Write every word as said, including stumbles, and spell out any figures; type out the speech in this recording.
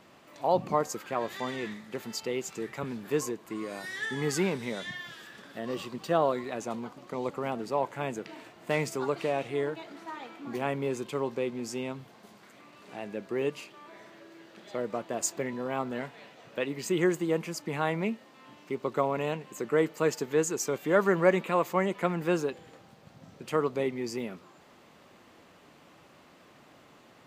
all parts of California and different states to come and visit the, uh, the museum here. And as you can tell, as I'm going to look around, there's all kinds of things to look at here. Behind me is the Turtle Bay Museum and the bridge. Sorry about that spinning around there. But you can see here's the entrance behind me. People going in. It's a great place to visit. So if you're ever in Redding, California, come and visit the Turtle Bay Museum.